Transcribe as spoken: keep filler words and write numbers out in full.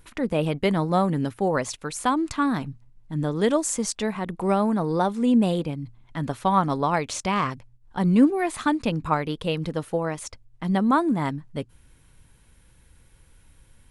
After they had been alone in the forest for some time, and the little sister had grown a lovely maiden, and the fawn a large stag, a numerous hunting party came to the forest, and among them the